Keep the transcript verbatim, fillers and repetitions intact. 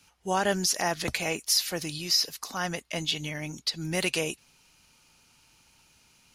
Wadhams advocates for the use of climate engineering to mitigate